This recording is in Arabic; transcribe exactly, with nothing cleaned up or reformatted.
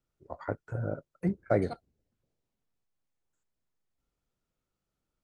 او حتى اي حاجه.